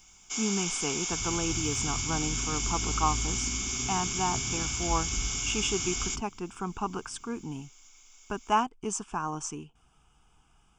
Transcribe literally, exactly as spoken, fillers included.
You may say that the lady is not running for a public office, and that, therefore, she should be protected from public scrutiny, but that is a fallacy.